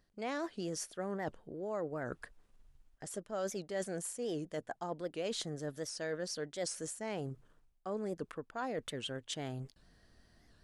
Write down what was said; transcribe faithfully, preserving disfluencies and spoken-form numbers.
Now he has thrown up war work. I suppose he doesn't see that the obligations of the service are just the same, only the proprietors are changed.